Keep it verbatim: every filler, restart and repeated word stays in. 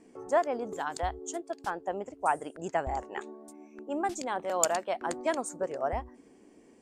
già realizzate centottanta metri quadri di taverna. Immaginate ora che al piano superiore